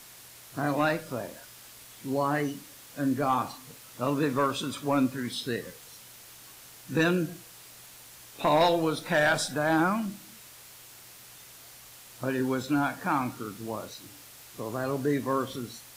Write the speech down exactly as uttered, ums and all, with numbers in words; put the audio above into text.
I like that. Light and gospel. That'll be verses one through six. Then Paul was cast down, but he was not conquered, was he? So that'll be verses